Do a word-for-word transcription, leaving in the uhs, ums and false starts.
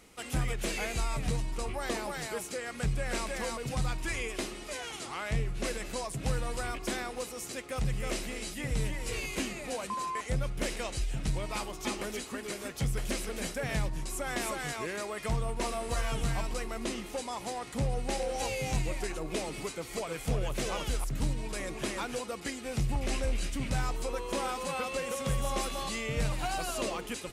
And I looked around, they stared me down, told me what I did. I ain't with it, cause word around town was a stick up, yeah, yeah, yeah. B-boy in a pickup, but I was jumping and creeping and just a kissing it down. Sound, here we go to run around. I'm blaming me for my hardcore roar, but they the ones with the forty-four. I'm just coolin', I know the beat is ruling, too loud for the crowd, the bass is large, yeah. So I get the